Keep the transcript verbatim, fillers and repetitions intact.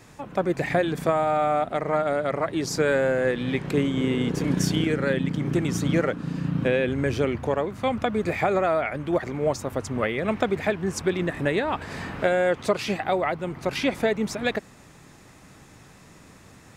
بطبيعة الحال فالرئيس اللي كيتم تسيير اللي كيمكن يسير المجال الكروي فبطبيعة الحال راه عنده واحد المواصفات معينه. بطبيعة الحال بالنسبه لنا حنايا الترشيح او عدم الترشيح فهذه مساله